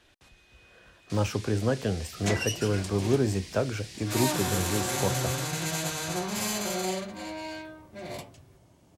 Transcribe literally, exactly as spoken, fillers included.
Нашу признательность мне хотелось бы выразить также и группе друзей спорта.